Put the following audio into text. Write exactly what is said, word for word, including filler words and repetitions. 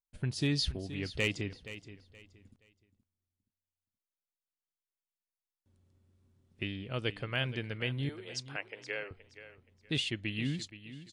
References will be updated. The other command in the menu is pack and go. This should be used